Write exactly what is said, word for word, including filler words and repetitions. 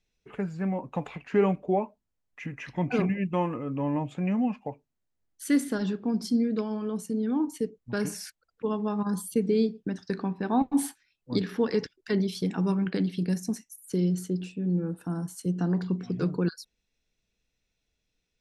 Précisément, contractuel en quoi? Tu, tu Alors, continues dans, le- dans l'enseignement, je crois. c'est ça, je continue dans l'enseignement. C'est Ok. parce que pour avoir un C D I, maître de conférence, Ouais. il faut être qualifié. Avoir une qualification, c'est c'est- c'est une, enfin, c'est un autre Bien. protocole.